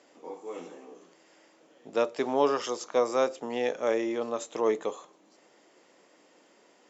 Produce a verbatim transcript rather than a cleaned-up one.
да ты можешь рассказать мне о ее настройках